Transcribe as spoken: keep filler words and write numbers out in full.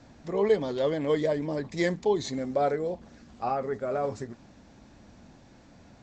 problemas. Ya ven, hoy hay mal tiempo y sin embargo ha recalado este